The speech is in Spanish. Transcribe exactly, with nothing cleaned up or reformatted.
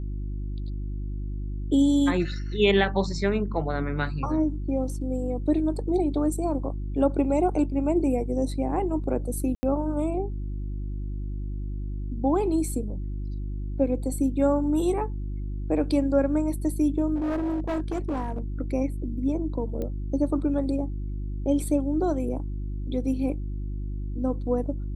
Y, Ay, y en la posición incómoda, me imagino. ay, Dios mío, pero no te, mira, yo te voy a decir algo. Lo primero, el primer día yo decía, ay, no, pero este sillón es buenísimo. Pero este sillón, mira, pero quien duerme en este sillón duerme en cualquier lado, porque es bien cómodo. Ese fue el primer día. El segundo día, yo dije, no puedo.